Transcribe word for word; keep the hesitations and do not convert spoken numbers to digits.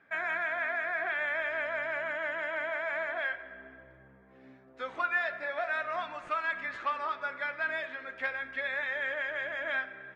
تو خودت ولا راموسانکش خالا برگردن اجم کرم که